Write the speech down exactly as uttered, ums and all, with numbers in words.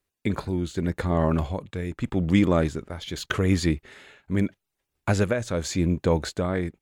enclosed in a car on a hot day, people realise that that's just crazy. I mean, as a vet, I've seen dogs die